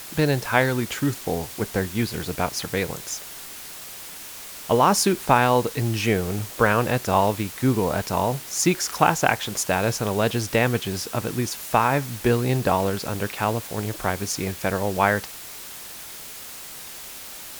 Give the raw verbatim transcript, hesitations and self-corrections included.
been entirely truthful with their users about surveillance. A lawsuit filed in June, Brown et al. V. Google et al., seeks class action status and alleges damages of at least five billion dollars under California privacy and federal wiretap.